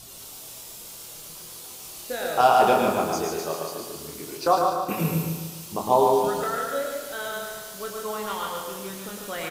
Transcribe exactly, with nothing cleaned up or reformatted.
Uh, I don't know if I'm going to say this off. Just give it a shot. Mahalo. Regardless of what's going on with your twin flame,